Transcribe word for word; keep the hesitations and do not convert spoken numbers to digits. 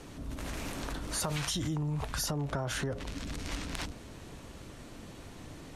Samthih in ka sam kaa hriah.